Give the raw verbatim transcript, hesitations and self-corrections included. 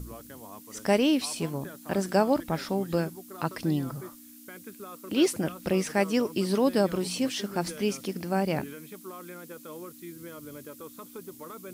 скорее всего, разговор пошел бы о книгах. Лиснер происходил из рода обрусевших австрийских дворян.